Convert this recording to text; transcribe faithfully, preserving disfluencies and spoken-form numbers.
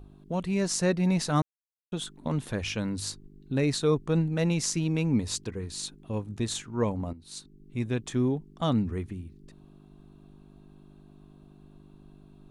What he has said in his unconscious confessions lays open many seeming mysteries of this romance, hitherto unrevealed.